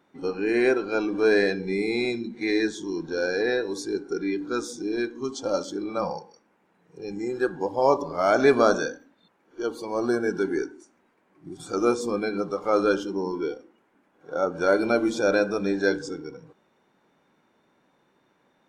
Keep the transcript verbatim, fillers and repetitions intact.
बगैर ग़ल्बे नींद के सो जाए उसे तरीक़त से कुछ हासिल न होगा। नींद जब बहुत गालिब आ जाए कि अब संभाले नहीं तबीयत, सदर सोने का तकाजा शुरू हो गया, आप जागना भी चाह रहे हैं तो नहीं जाग सक रहे।